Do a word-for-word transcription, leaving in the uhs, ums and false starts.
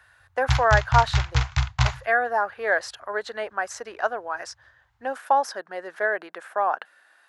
Therefore I caution thee, if e'er thou hearest originate my city otherwise, no falsehood may the verity defraud.